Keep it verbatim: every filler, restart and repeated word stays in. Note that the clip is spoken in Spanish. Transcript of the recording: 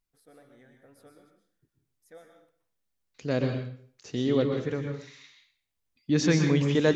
personas y ellos están solos, se van. Claro, sí, igual prefiero. Yo soy muy fiel a